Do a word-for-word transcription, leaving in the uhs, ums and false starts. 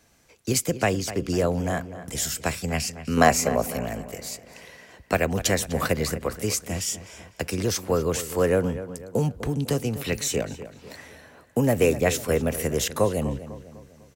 Y este país vivía una de sus páginas más emocionantes. Para muchas mujeres deportistas, aquellos Juegos fueron un punto de inflexión. Una de ellas fue Mercedes Kogen,